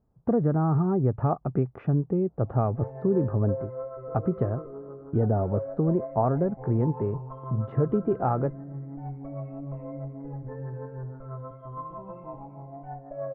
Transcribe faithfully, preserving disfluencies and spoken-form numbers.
तत्र जनाः यथा अपेक्षन्ते तथा वस्तूनि भवन्ति, अपि च यदा वस्तूनि आर्डर् क्रियन्ते झटिति आगत्